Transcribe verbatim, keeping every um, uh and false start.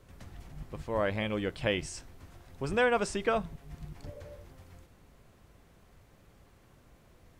before I handle your case. Wasn't there another Seeker?